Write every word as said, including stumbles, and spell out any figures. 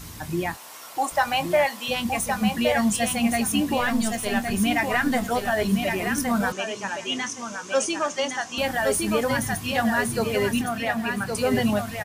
Justamente el día en que se cumplieron sesenta y cinco años de la primera gran derrota del imperialismo en América Latina, los hijos de esta tierra decidieron asistir a un acto que devino reafirmación de nuestra